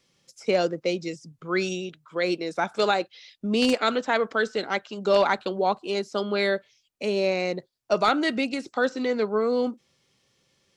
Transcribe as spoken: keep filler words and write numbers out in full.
tell that they just breed greatness. I feel like me, I'm the type of person I can go, I can walk in somewhere, and if I'm the biggest person in the room,